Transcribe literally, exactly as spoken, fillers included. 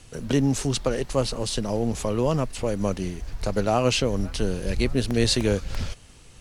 Blindenfußball etwas aus den Augen verloren, habe zwar immer die tabellarische und äh, ergebnismäßige